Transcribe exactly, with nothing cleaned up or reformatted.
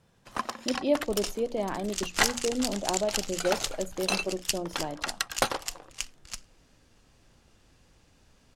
Mit ihr produzierte er einige Spielfilme und arbeitete selbst als deren Produktionsleiter.